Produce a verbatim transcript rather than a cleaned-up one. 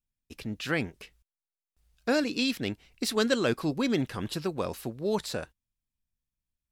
It can drink. Early evening is when the local women come to the well for water.